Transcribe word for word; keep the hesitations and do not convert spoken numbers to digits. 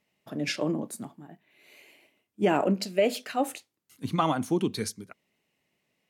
Auch in den Shownotes nochmal. Ja, und welche kauft... Ich mache mal einen Fototest mit.